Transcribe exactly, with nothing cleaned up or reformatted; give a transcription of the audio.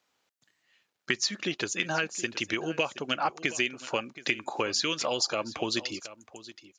Bezüglich des Inhalts sind die Beobachtungen abgesehen von den Kohäsionsausgaben positiv.